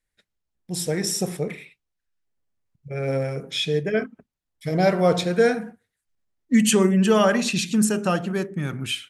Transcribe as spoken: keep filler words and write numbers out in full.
Bu sayı sıfır. Ee, şeyde Fenerbahçe'de üç oyuncu hariç hiç kimse takip etmiyormuş.